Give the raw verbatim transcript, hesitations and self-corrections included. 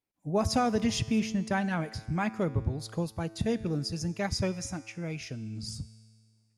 What are the distribution and dynamics of microbubbles caused by turbulences and gas oversaturations?